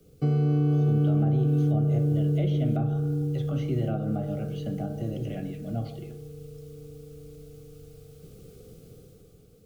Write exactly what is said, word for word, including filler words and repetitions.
Junto a Marie von Ebner-Eschenbach, es considerado el mayor representante del realismo en Austria.